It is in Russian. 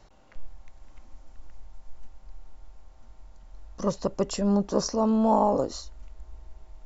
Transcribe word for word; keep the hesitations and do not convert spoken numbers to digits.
просто почему то сломалось